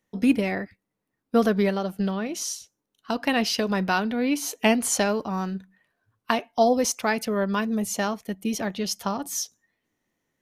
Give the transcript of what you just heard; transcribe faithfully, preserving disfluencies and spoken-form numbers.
be there? Will there be a lot of noise? How can I show my boundaries? And so on. I always try to remind myself that these are just thoughts